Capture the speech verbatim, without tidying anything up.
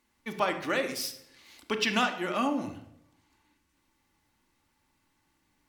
You're by grace, but you're not your own.